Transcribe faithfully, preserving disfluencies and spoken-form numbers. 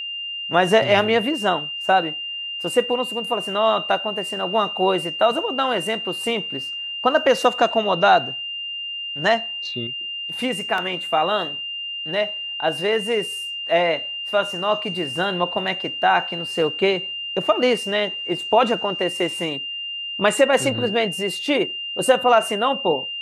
Mas é, é a minha Uhum. visão, sabe? Se você por um segundo fala assim, não, tá acontecendo alguma coisa e tal, eu vou dar um exemplo simples. Quando a pessoa fica acomodada, né? Sim. Fisicamente falando, né? Às vezes, é, você fala assim, não, que desânimo, como é que tá, que não sei o quê. Eu falei isso, né? Isso pode acontecer sim. Mas você vai Uhum. simplesmente desistir? Você vai falar assim, não, pô.